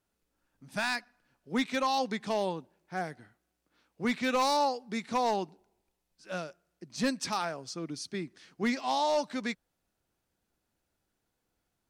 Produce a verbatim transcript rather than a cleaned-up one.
In fact, we could all be called Hagar. We could all be called uh, Gentiles, so to speak. We all could be